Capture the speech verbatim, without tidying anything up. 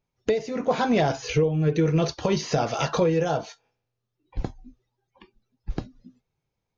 Beth yw'r gwahaniaeth rhwng y diwrnod poethaf ac oeraf?